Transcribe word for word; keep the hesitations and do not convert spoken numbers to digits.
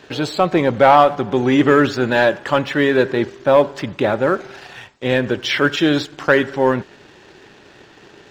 There's just something about the believers in that country that they felt together, and the churches prayed for.